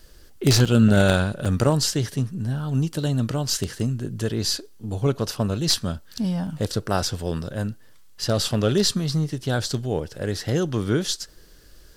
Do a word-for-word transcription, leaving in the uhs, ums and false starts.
Is er een, uh, een brandstichting? Nou, niet alleen een brandstichting. D- er is behoorlijk wat vandalisme ja. heeft er plaatsgevonden. En zelfs vandalisme is niet het juiste woord. Er is heel bewust